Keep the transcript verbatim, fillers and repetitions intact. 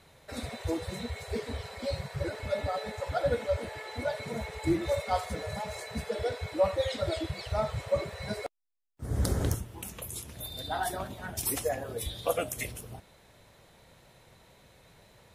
lottery